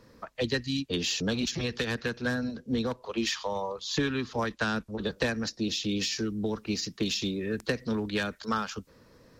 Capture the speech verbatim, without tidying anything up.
egyedi és megismételhetetlen, még akkor is, ha szőlőfajtát, vagy a termesztési és borkészítési technológiát máshogy